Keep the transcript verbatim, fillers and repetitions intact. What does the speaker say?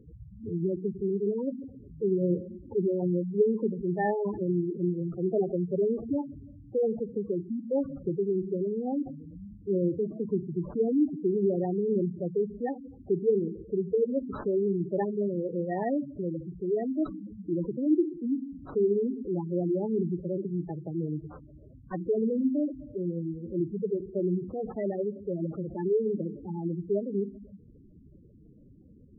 yo que soy inglés, como bien se presentaba en, en, en cuanto a la conferencia, todos estos equipos que tú mencionabas, eh, todas estas instituciones que lideran en estrategia que tienen criterios que según el tramo de edades de los estudiantes y los estudiantes y según las realidades de los diferentes departamentos. Actualmente, eh, el equipo que comenzó ya la búsqueda del acercamiento a los estudiantes